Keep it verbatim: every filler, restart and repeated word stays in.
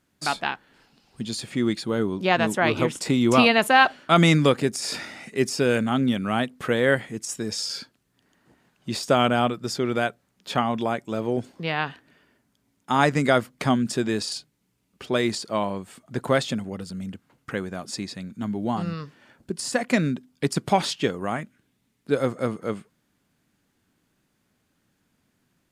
about that. We're just a few weeks away. We'll, yeah, that's we'll, right. We'll help tee you up. Teeing us up. I mean, look, it's it's an onion, right? Prayer. It's this. You start out at the sort of that childlike level. Yeah. I think I've come to this place of the question of what does it mean to pray without ceasing, number one. Mm. But second, it's a posture, right? Of, of, of